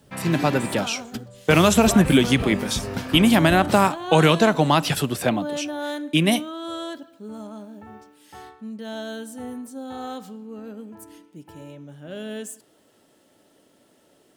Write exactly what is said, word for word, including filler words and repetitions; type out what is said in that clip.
θα είναι πάντα δικιά σου. Περνώντας τώρα στην επιλογή που είπες, είναι για μένα ένα από τα ωραιότερα κομμάτια αυτού του θέματος. Είναι